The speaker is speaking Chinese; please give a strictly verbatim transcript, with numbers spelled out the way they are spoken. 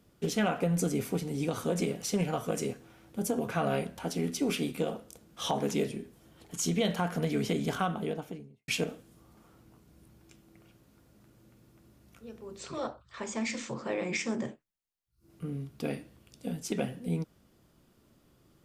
实现了跟自己父亲的一个和解，心理上的和解。那在我看来，他其实就是一个好的结局，即便他可能有一些遗憾吧，因为他父亲去世了。也不错，好像是符合人设的。嗯，对，基本应。